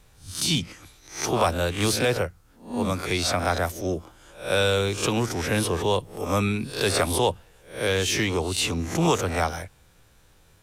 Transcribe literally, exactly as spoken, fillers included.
季出版的 newsletter， 我们可以向大家服务。呃，正如主持人所说，我们的讲座呃是有请中国专家来。